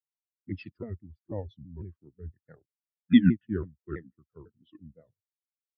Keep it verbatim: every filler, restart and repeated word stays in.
and she tried to withdraw some money from her bank account. A T M plans are currently invalid.